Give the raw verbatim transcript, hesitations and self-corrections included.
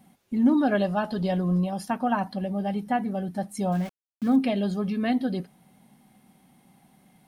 Il numero elevato di alunni ha ostacolato le modalità di valutazione nonché lo svolgimento dei